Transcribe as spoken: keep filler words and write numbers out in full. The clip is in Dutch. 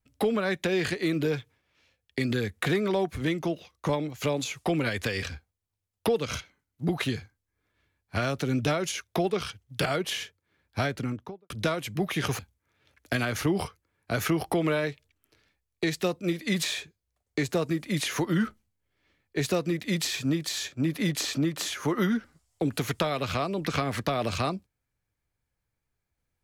Komrij tegen in de, in de kringloopwinkel kwam Frans Komrij tegen. Koddig, boekje. Hij had er een Duits, koddig, Duits. Hij had er een koddig Duits boekje gevonden. En hij vroeg, hij vroeg Komrij, is dat niet iets, is dat niet iets voor u? Is dat niet iets, niets, niet iets, niets voor u? Om te vertalen gaan, om te gaan vertalen gaan?